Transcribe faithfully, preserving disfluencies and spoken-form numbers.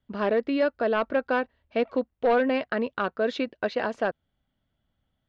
भारतीय कलाप्रकार हे खूब पोरणे आनी आकर्षीत अशे आसात.